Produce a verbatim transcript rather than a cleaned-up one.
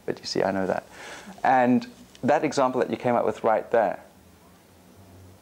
But you see, I know that. And that example that you came up with right there,